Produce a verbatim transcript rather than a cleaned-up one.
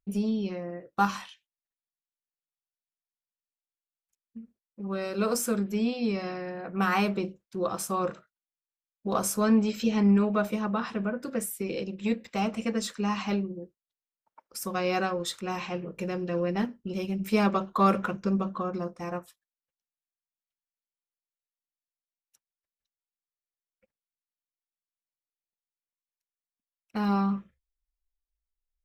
دي آه، بحر. والأقصر دي آه، معابد وآثار. وأسوان دي فيها النوبة، فيها بحر برضو، بس البيوت بتاعتها كده شكلها حلو، صغيرة وشكلها حلو كده، ملونة، اللي هي كان فيها بكار، كرتون بكار لو تعرف. اه.